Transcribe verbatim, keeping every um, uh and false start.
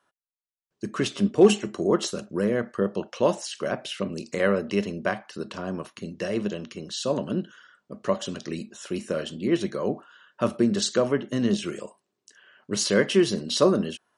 The Christian Post reports that rare purple cloth scraps from the era dating back to the time of King David and King Solomon, approximately three thousand years ago, have been discovered in Israel. Researchers in southern Israel